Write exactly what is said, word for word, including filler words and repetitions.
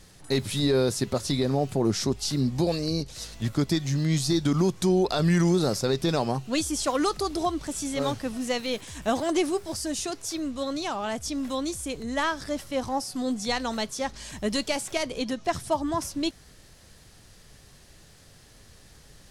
Et puis euh, c'est parti également pour le show Team Bourny du côté du musée de l'auto à Mulhouse. Ça va être énorme, hein. Oui, c'est sur l'autodrome précisément ouais. que vous avez rendez-vous pour ce show Team Bourny. Alors la Team Bourny, c'est la référence mondiale en matière de cascade et de performance mécanique.